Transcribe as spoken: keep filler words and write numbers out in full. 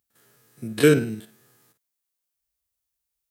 dun